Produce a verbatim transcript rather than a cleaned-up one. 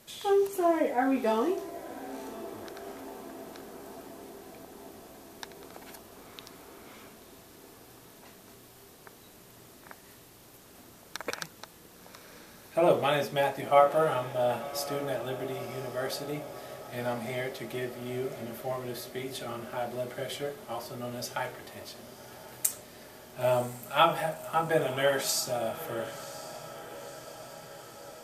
I'm sorry, are we going? Okay. Hello, my name is Matthew Harper. I'm a student at Liberty University, and I'm here to give you an informative speech on high blood pressure, also known as hypertension. Um, I've, I've been a nurse uh, for